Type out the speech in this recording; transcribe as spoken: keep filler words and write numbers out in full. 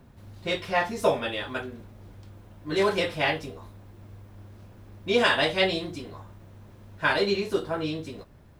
เทปแคสที่ส่งมาเนี่ยมันมันเรียกว่าเทปแคสจริงเหรอนี่หาได้แค่นี้จริงๆเหรอหาได้ดีที่สุดเท่านี้จริงๆเหรอ